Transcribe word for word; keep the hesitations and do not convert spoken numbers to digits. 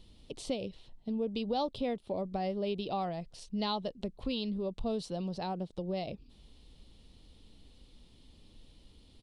It's safe, and would be well cared for by Lady Aurex, now that the queen who opposed them was out of the way.